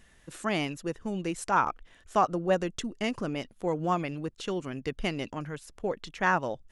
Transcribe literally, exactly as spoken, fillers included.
Friends with whom they stopped thought the weather too inclement for a woman with children dependent on her support to travel.